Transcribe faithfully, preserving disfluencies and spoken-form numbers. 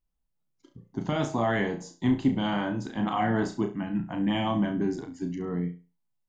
The first laureates, Imke Burns and Iris Whitman, are now members of the jury.